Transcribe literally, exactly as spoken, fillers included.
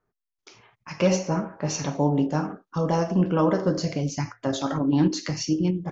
Aquesta, que serà pública, haurà d'incloure tots aquells actes o reunions que siguin